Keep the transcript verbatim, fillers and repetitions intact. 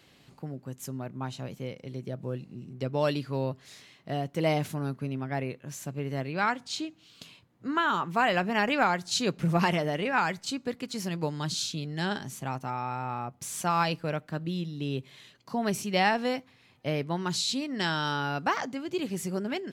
comunque insomma ormai avete le diaboli- il diabolico eh, telefono e quindi magari saprete arrivarci, ma vale la pena arrivarci o provare ad arrivarci, perché ci sono i Bomb Machine, serata psycho, rockabilly come si deve. E Bomb Machine, beh, devo dire che secondo me